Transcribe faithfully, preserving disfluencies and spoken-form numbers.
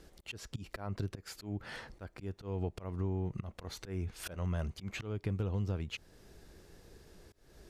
českých country textů, tak je to opravdu naprostý fenomén. Tím člověkem byl Honza Víč.